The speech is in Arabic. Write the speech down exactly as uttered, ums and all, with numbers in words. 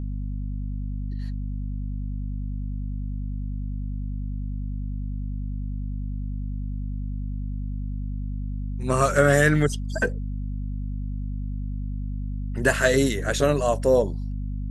ما ما هي المشكلة. ده حقيقي عشان الأعطال.